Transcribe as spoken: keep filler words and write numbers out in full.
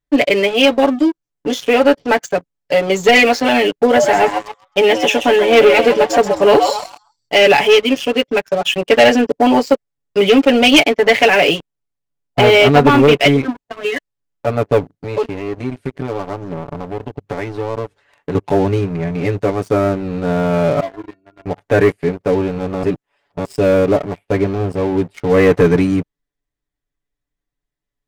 لان هي برضو مش رياضه مكسب، مش زي مثلا الكوره ساعات الناس تشوفها ان هي رياضه مكسب وخلاص. آه لا، هي دي مش رياضه مكسب، عشان كده لازم تكون واثق مليون في المية انت داخل على ايه. آه انا طبعا بيبقى دلوقتي ليها مستويات. انا طب ماشي، هي دي الفكره العامه، انا برضو كنت عايز اعرف القوانين، يعني امتى مثلا آه، اقول ان انا محترف، امتى اقول ان انا بس آه، لا محتاج ان انا ازود شويه تدريب.